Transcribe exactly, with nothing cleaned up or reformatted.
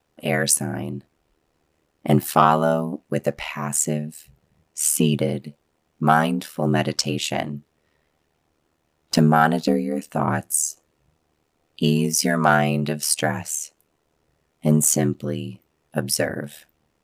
air sign and follow with a passive, seated, mindful meditation to monitor your thoughts, ease your mind of stress, and simply observe.